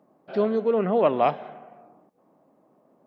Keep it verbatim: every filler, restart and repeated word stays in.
هم يقولون هو الله